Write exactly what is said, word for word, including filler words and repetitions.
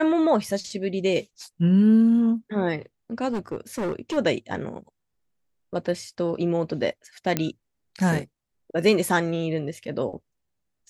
ももう久しぶりで、うーん。はい。家族、そう、兄弟、あの、私と妹でふたり、はい。全員でさんにんいるんですけど、